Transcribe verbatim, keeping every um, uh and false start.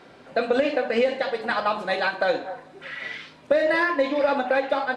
tầm beli tầm thể hiện trong việc nào đom này làm từ bên na này du ra mình đây chọn